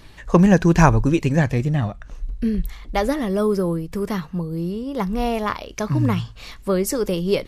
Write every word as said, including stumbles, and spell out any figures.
Không biết là Thu Thảo và quý vị thính giả thấy thế nào ạ? Ừ, đã rất là lâu rồi Thu Thảo mới lắng nghe lại ca khúc ừ. này với sự thể hiện